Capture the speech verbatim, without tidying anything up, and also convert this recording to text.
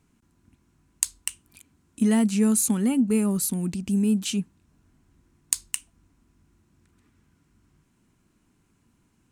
Ìlàjì ọsàn lẹ́gbẹ̀ẹ́ ọsàn odidi méjì.